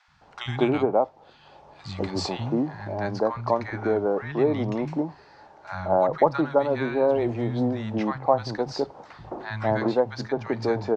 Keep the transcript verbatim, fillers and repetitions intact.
glued it up, as you can see, and that's gone together really neatly. Uh, what we've done over here is we've used the Triton biscuits, and we've actually biscuit jointed